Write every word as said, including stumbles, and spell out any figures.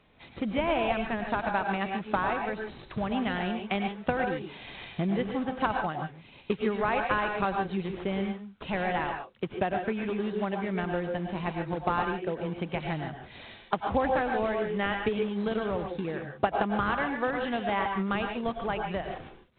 Today, I'm going to talk about Matthew five, verses twenty-nine and thirty. And this one's a tough one. If your right eye causes you to sin, tear it out. It's better for you to lose one of your members than to have your whole body go into Gehenna. Of course, our Lord is not being literal here, but the modern version of that might look like this.